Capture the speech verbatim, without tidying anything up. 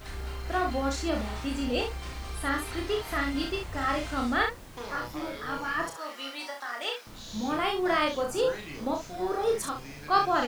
सत्र वर्षीय भतिजीले सांस्कृतिक सांगीतिक कार्यक्रममा आफ्नो आवाजको विविधताले मलाई उडाएपछि म पुरै छक्क परे।